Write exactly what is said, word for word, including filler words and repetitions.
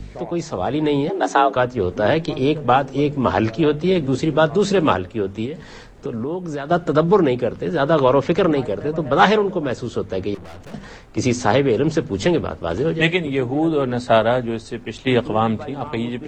तो कोई सवाल ही नहीं है। बसा औकात ये होता है कि एक बात एक महल की होती है, एक दूसरी बात दूसरे महल की होती है, तो लोग ज्यादा तदब्बर नहीं करते, ज्यादा गौर व फिक्र नहीं करते, तो बज़ाहिर उनको महसूस होता है कि ये बात है, किसी साहिब इल्म से पूछेंगे बात वाज़ेह हो जाएगी। लेकिन यहूद और नसारा जो इससे पिछली अक़वाम थी, आप